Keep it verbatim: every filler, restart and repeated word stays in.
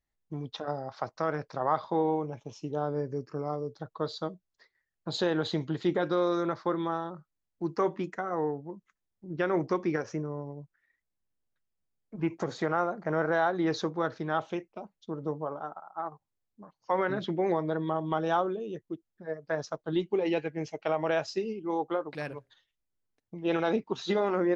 muchos factores, trabajo, necesidades de otro lado, otras cosas. No sé, lo simplifica todo de una forma utópica o ya no utópica, sino distorsionada, que no es real y eso pues al final afecta, sobre todo para la- los jóvenes, Mm, supongo, cuando eres más maleable y escuchas ves esas películas y ya te piensas que el amor es así y luego, claro, claro. cuando viene una discusión o viene